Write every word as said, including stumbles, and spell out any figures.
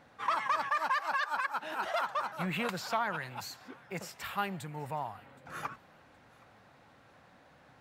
You hear the sirens. It's time to move on.